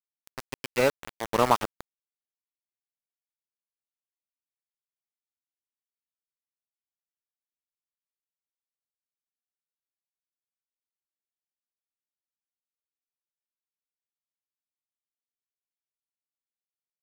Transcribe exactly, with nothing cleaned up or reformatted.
مباراة مع